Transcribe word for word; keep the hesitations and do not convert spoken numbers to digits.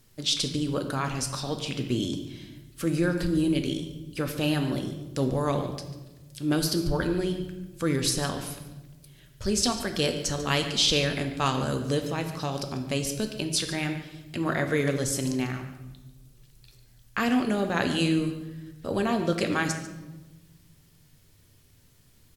to be what God has called you to be for your community, your family, the world, and most importantly, for yourself. Please don't forget to like, share, and follow Live Life Called on Facebook, Instagram, and wherever you're listening now. I don't know about you, but when I look at my